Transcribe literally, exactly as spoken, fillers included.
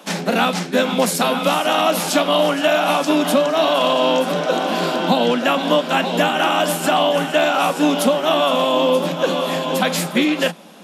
رب مصور از جمال ابو تراب، عالم مقدر از زال ابو تراب، تکفین